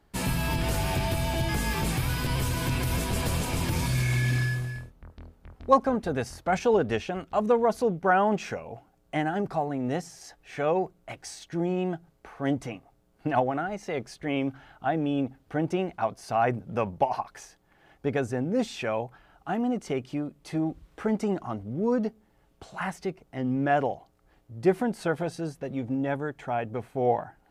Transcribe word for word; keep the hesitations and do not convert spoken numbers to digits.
Welcome to this special edition of The Russell Brown Show, and I'm calling this show Extreme Printing. Now, when I say extreme, I mean printing outside the box. Because in this show, I'm going to take you to printing on wood, plastic, and metal. Different surfaces that you've never tried before.